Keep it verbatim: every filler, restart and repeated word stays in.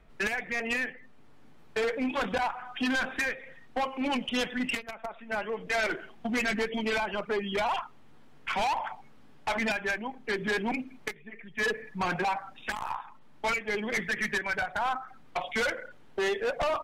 les gagnés, un mandat financé contre le monde qui est impliqué dans l'assassinat de Jovenel ou bien dans détourner l'argent pays, il faut Abinader nous aider nous exécuter le mandat ça. Pour aider nous exécuter le mandat ça, parce que